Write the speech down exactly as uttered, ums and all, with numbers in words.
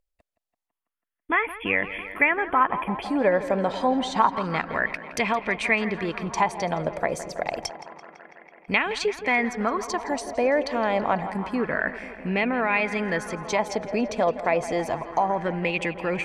Last year, Grandma bought a computer from the Home Shopping Network to help her train to be a contestant on The Price is Right. Now she spends most of her spare time on her computer, memorizing the suggested retail prices of all the major grocery